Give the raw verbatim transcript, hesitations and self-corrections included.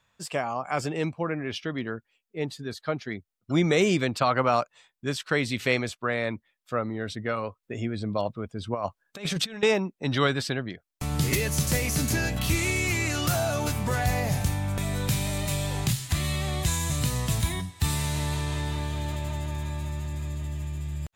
Cal as an importer and distributor into this country. We may even talk about this crazy famous brand from years ago that he was involved with as well. Thanks for tuning in. Enjoy this interview. It's Tasting Tequila with Brad.